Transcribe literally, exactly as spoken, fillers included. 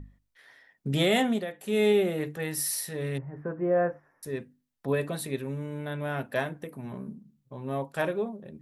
Bien, mira que pues eh, estos días eh, pude conseguir una nueva vacante, como un, un nuevo cargo.